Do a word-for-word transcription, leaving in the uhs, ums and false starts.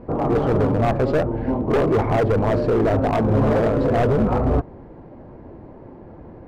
يصل المنافسة وبحاجة ماسة إلى دعم من إسنادهم.